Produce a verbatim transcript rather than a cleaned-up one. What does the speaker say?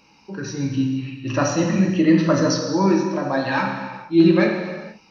assim, que ele está sempre querendo fazer as coisas, trabalhar, e ele vai